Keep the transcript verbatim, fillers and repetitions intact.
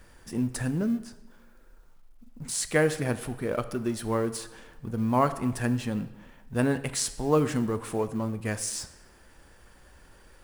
Intendant? Scarcely had Fouquet uttered these words with a marked intention, then an explosion broke forth among the guests.